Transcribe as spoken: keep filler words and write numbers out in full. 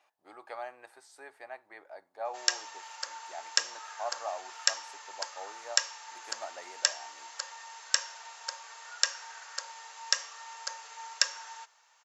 بيقولوا كمان ان في الصيف هناك بيبقى الجو يعني كلمة حر او الشمس بتبقى قوية، دي كلمة قليلة يعني.